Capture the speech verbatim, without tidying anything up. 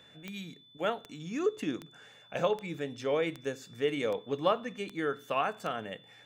be, well, YouTube. I hope you've enjoyed this video. Would love to get your thoughts on it.